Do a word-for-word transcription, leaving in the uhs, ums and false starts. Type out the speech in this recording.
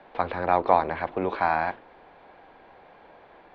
ฟังทางเราก่อนนะครับคุณลูกค้า